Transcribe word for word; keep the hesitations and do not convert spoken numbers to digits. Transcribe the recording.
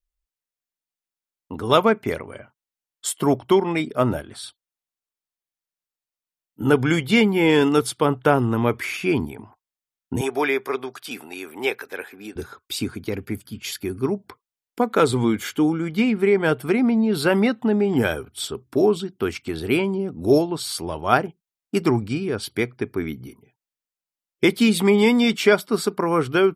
Глава первая. Структурный анализ. Наблюдение над спонтанным общением, наиболее продуктивные в некоторых видах психотерапевтических групп, показывают, что у людей время от времени заметно меняются позы, точки зрения, голос, словарь и другие аспекты поведения. Эти изменения часто сопровождают